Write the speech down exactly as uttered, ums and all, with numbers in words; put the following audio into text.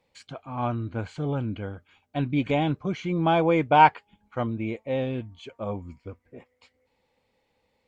on the cylinder and began pushing my way back from the edge of the pit.